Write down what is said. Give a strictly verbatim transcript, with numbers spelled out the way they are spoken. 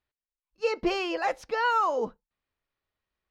Yippee, let's go!